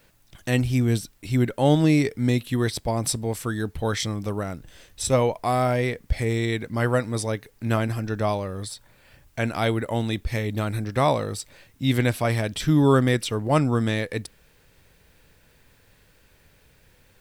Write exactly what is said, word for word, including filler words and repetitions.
and he was he would only make you responsible for your portion of the rent. So I paid, my rent was like nine hundred dollars, and I would only pay nine hundred dollars. Even if I had two roommates or one roommate, it